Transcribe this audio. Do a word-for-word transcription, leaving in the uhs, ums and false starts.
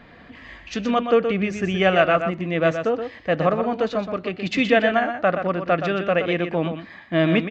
শুধুমাত্র TV serial আর রাজনীতি নিয়ে ব্যস্ত, তাই ধর্মগ্রন্থ সম্পর্কে কিছুই জানে না। তারপরে তার জন্য তারা এরকম